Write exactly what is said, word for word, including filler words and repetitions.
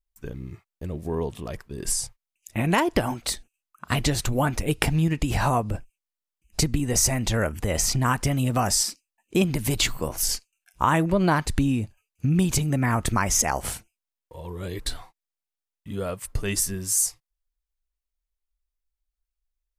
them in a world like this. And I don't. I just want a community hub to be the center of this, not any of us individuals. I will not be meeting them out myself. All right. You have places